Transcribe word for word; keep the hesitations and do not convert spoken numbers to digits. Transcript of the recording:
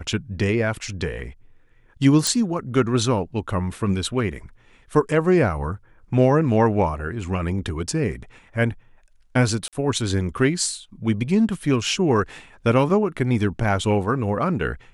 it day after day, you will see what good result will come from this waiting. For every hour, more and more water is running to its aid, and as its forces increase, we begin to feel sure that although it can neither pass over nor under,